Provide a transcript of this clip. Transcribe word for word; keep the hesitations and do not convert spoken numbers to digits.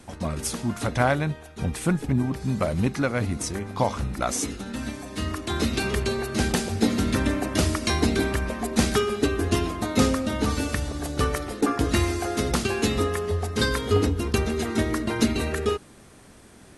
Nochmals gut verteilen und fünf Minuten bei mittlerer Hitze kochen lassen.